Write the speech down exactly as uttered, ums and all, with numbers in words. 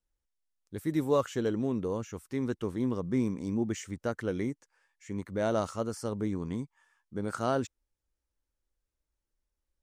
לפי דיווח של אל מונדו, שופטים ותובעים רבים איימו בשביתה כללית שנקבעה ל-אחד עשר ביוני, במחאה על